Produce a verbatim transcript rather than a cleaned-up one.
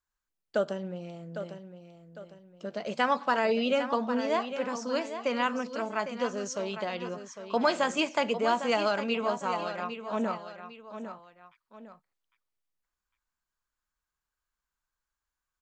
Totalmente, totalmente, totalmente. Estamos para Tota- vivir en Estamos para comunidad, vivir en pero a su vez comunidad, pero tener a su nuestros vez tener ratitos en nuestros ratitos solitario. en Como esa solitario. siesta que te Como vas a esa ir a siesta que dormir te vos vas a ir a ahora, dormir ¿o vos no? ahora, ¿o no? ¿O no?